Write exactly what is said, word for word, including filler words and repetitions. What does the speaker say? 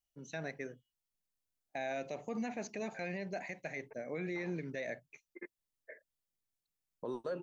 من سنة كده. آه طب خد نفس كده وخلينا نبدأ حتة حتة، قول لي ايه اللي مضايقك. والله